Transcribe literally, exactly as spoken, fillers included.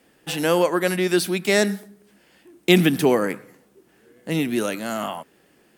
You know what we're going to do this weekend? Inventory. I need to be like, oh,